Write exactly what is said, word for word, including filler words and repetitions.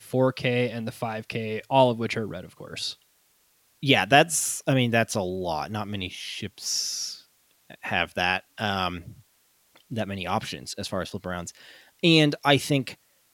four K and the five K, all of which are red, of course. Yeah, that's, I mean, that's a lot. Not many ships have that, um, that many options as far as flip arounds. And I think